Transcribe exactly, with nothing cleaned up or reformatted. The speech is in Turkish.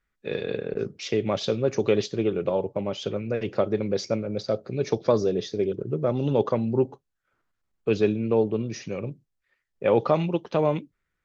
Ee, şey maçlarında çok eleştiri geliyordu. Avrupa maçlarında Icardi'nin beslenmemesi hakkında çok fazla eleştiri geliyordu. Ben bunun Okan Buruk özelinde olduğunu düşünüyorum. E, Okan Buruk tamam